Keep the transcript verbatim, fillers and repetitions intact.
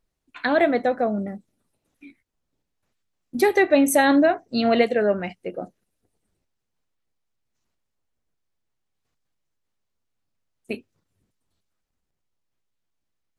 Ahora me toca una. Yo estoy pensando en un electrodoméstico. Sí,